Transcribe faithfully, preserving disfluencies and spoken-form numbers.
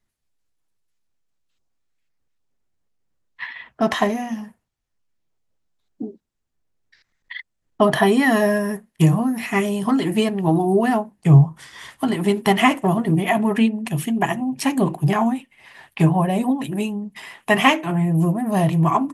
tôi thấy ờ, tôi thấy ờ, kiểu hai huấn luyện viên của em u ấy không, kiểu huấn luyện viên Ten Hag và huấn luyện viên Amorim kiểu phiên bản trái ngược của nhau ấy. Kiểu hồi đấy huấn luyện viên Ten Hag vừa mới về thì mõm,